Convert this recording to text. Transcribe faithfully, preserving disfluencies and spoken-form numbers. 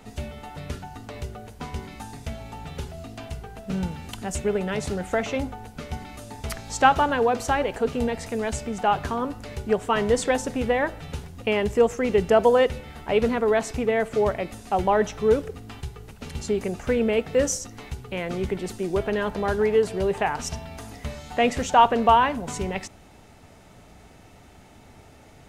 Mm, that's really nice and refreshing. Stop by my website at cooking mexican recipes dot com. You'll find this recipe there, and feel free to double it. I even have a recipe there for a, a large group, so you can pre-make this, and you could just be whipping out the margaritas really fast. Thanks for stopping by. We'll see you next time.